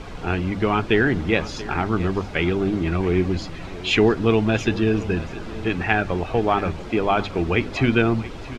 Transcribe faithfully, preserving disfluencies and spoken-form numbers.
Uh, you go out there, and yes, I remember failing. You know, it was short little messages that didn't have a whole lot of theological weight to them.